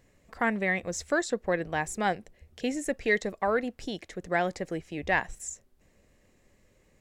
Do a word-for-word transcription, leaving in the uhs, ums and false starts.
Omicron variant was first reported last month, cases appear to have already peaked with relatively few deaths.